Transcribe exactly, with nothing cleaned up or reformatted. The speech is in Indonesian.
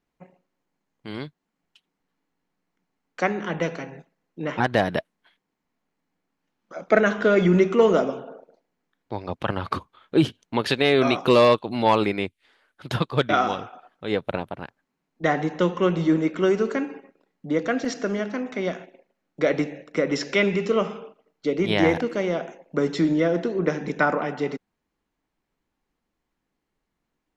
Hmm? Kan ada kan. Nah, Ada, ada. pernah ke Uniqlo nggak bang? Wah, nggak pernah aku. Ih, maksudnya Uniqlo Oh, ke mall ini. Toko di mall. ya. Oh iya, pernah, pernah. Nah, di toko di Uniqlo itu kan, dia kan sistemnya kan kayak nggak di nggak di scan gitu loh. Jadi dia Ya, itu kayak bajunya itu udah ditaruh aja di